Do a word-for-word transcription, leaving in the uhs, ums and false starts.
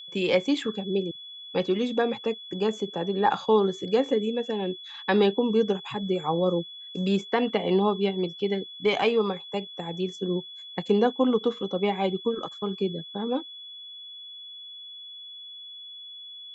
تيأسيش وكملي. ما تقوليش بقى محتاج جلسة تعديل، لا خالص. الجلسة دي مثلا اما يكون بيضرب حد يعوره، بيستمتع ان هو بيعمل كده، ده ايوه محتاج تعديل سلوك. لكن ده كله طفل طبيعي عادي، كل الاطفال كده، فاهمة؟